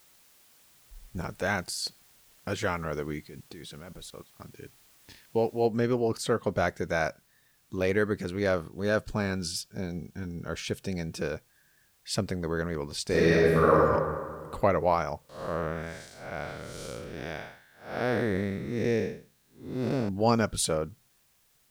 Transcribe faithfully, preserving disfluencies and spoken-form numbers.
Now that's a genre that we could do some episodes on, dude. Well, well, maybe we'll circle back to that later because we have we have plans and, and are shifting into something that we're going to be able to stay in for quite a while. One episode